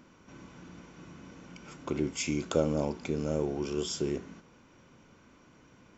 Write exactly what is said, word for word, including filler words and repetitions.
включи канал киноужасы